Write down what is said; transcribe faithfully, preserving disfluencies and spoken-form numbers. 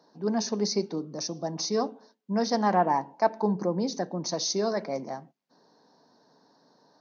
d'una sol·licitud de subvenció no generarà cap compromís de concessió d'aquella.